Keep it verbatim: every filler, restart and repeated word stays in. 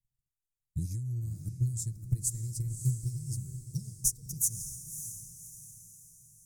Юма относят к представителям эмпиризма и скептицизма.